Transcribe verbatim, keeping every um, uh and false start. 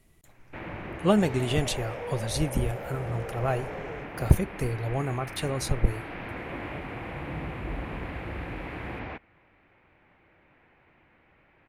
La negligència o desídia en el treball que afecte la bona marxa del servei.